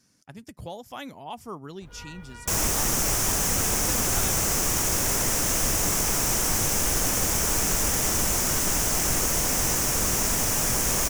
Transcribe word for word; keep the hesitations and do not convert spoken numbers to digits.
I think the qualifying offer really changes.